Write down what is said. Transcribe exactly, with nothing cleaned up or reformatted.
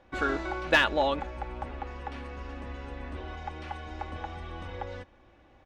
for that long.